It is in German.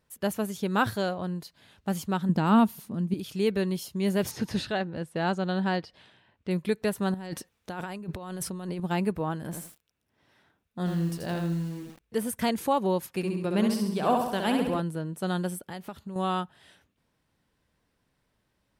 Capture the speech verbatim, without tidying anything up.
das, was ich hier mache und was ich machen darf und wie ich lebe, nicht mir selbst zuzuschreiben ist, ja, sondern halt dem Glück, dass man halt da reingeboren ist, wo man eben reingeboren ist. Und ähm, das ist kein Vorwurf gegenüber Menschen, die auch da reingeboren sind, sondern das ist einfach nur